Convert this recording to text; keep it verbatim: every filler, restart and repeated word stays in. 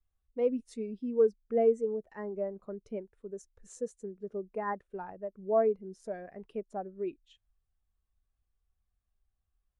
Maybe, too, he was blazing with anger and contempt for this persistent little gadfly that worried him so and kept out of reach.